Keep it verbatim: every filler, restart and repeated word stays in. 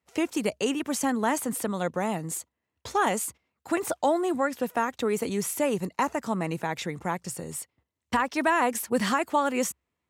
fifty to eighty percent less than similar brands. Plus, Quince only works with factories that use safe and ethical manufacturing practices. Pack your bags with high-quality